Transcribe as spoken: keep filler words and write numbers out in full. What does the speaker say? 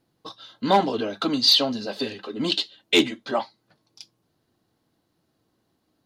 membre de la commission des affaires économiques et du plan.